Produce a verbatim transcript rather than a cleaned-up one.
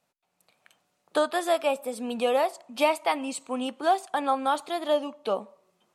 Totes aquestes millores ja estan disponibles en el nostre traductor.